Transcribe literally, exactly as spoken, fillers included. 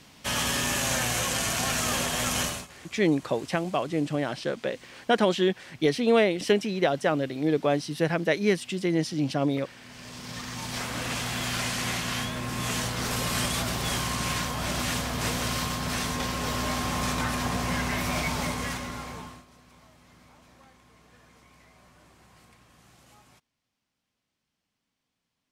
菌口腔保健冲牙设备。那同时也是因为生技医疗这样的领域的关系，所以他们在 E S G 这件事情上面有。